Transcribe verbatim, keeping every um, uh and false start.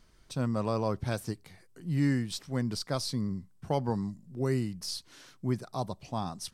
term allelopathic used when discussing problem weeds with other plants.